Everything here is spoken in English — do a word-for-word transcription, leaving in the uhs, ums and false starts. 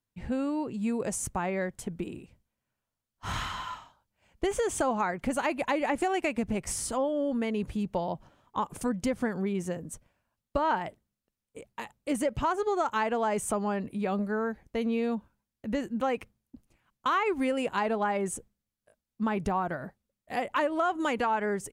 who you aspire to be. This is so hard because I, I, I feel like I could pick so many people uh, for different reasons. But is it possible to idolize someone younger than you? This, like, I really idolize my daughter. I, I love my daughters